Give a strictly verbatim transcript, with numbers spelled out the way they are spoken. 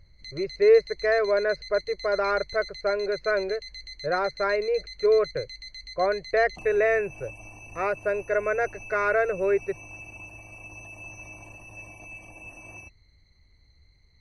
विशेष कए वनस्पति पदार्थक संग संग रासायनिक चोट, कॉन्टैक्ट लेंस आ संक्रमणक कारण होइत